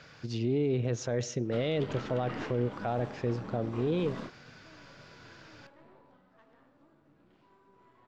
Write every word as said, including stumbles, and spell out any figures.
pedir ressarcimento, falar que foi o cara que fez o caminho.